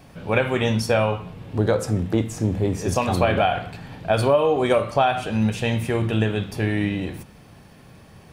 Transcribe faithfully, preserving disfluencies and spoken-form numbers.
Whatever we didn't sell, we got some bits and pieces. It's on its way back. As well, we got Clash and Machine Fuel delivered to